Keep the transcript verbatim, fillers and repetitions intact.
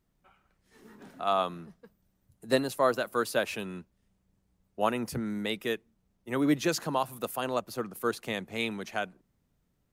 Um, then as far as that first session, wanting to make it, you know, we would just come off of the final episode of the first campaign, which had